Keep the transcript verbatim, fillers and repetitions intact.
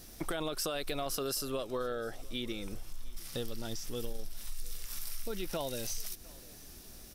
campground looks like, and also this is what we're eating. They have a nice little, what do you call this?